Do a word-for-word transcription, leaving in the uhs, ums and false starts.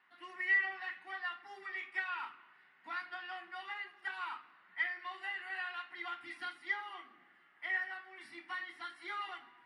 Tuvieron la escuela pública cuando en los noventa el modelo era la privatización, era la municipalización.